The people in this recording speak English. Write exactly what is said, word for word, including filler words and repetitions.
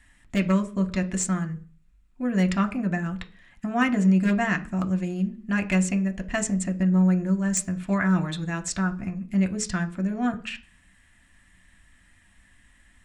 They both looked at the sun. What are they talking about? And why doesn't he go back, thought Levine, not guessing that the peasants had been mowing no less than four hours without stopping, and it was time for their lunch.